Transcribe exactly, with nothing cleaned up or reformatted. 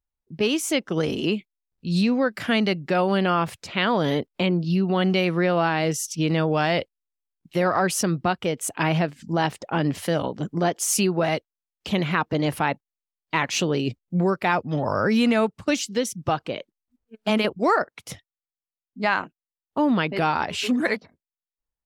basically you were kind of going off talent and you one day realized, you know what, there are some buckets I have left unfilled. Let's see what can happen if I actually work out more, or, you know, push this bucket. And it worked. Yeah. Oh my it, gosh. It